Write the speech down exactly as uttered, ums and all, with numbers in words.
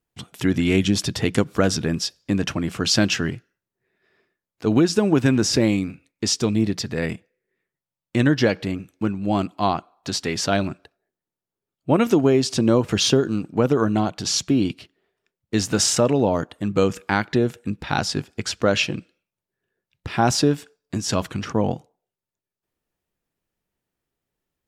through the ages to take up residence in the twenty-first century. The wisdom within the saying is still needed today, interjecting when one ought to stay silent. One of the ways to know for certain whether or not to speak is the subtle art in both active and passive expression, passive and self-control.